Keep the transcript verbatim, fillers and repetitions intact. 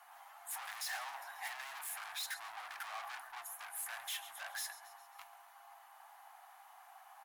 For his help, Henry the First rewarded Robert with the French vexin.